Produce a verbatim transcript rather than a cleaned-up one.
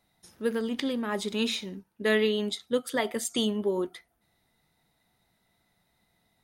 With a little imagination, the range looks like a steamboat.